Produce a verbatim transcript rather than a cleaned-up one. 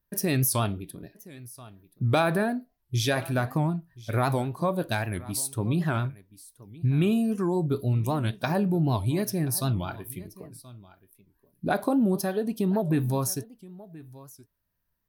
انسان میدونه. بعدن ژاک لاکان، روانکاو قرن بیستمی، هم میل رو به عنوان قلب و ماهیت انسان معرفی میکنه. لاکان معتقده که ما به واسطه